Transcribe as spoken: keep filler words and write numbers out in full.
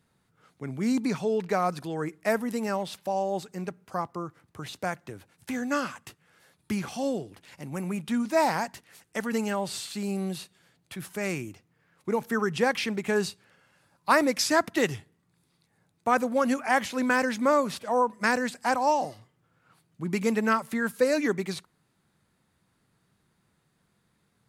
When we behold God's glory, everything else falls into proper perspective. Fear not. Behold. And when we do that, everything else seems to fade. We don't fear rejection because I'm accepted by the one who actually matters most or matters at all. We begin to not fear failure because